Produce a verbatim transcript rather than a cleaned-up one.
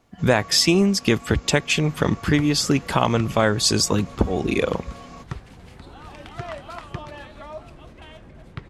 Vaccines give protection from previously common viruses like polio.